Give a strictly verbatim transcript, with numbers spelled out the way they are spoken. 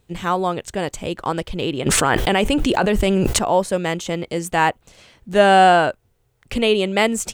and how long it's going to take on the Canadian front. And I think the other thing to also mention is that the Canadian men's